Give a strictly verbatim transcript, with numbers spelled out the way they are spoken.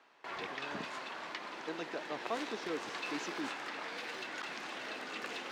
ridiculous. And like the, the heart of the show is basically